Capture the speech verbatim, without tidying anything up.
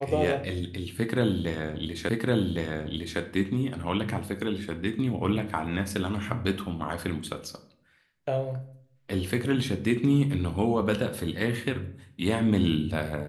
الموضوع هي ده. ال- الفكرة اللي اللي ش- الفكرة اللي اللي شدتني، أنا هقول لك على الفكرة اللي شدتني وأقول لك على الناس اللي أنا حبيتهم معاه في المسلسل. اه. الفكرة اللي شدتني إن هو بدأ في الآخر يعمل